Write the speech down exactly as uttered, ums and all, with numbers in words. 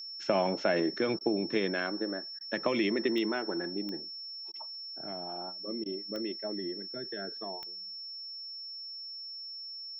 ซองใส่เครื่องปรุงเทน้ำใช่ไหมแต่เกาหลีมันจะมีมากกว่านั้นนิดหนึ่งอ่าบะหมี่บะหมี่เกาหลีมันก็จะซอง